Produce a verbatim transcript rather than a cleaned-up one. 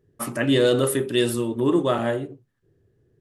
italiana, foi preso no Uruguai.